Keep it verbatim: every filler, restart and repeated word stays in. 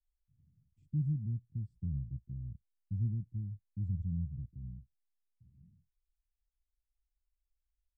Čtyři bloky stejnobytů, životy uzavřené v betonu.